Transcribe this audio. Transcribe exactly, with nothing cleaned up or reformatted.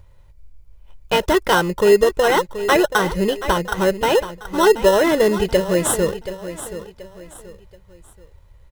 এটা কাম কৰিব পৰা আৰু আধুনিক পাকঘৰ পাই মই বৰ আনন্দিত হৈছো।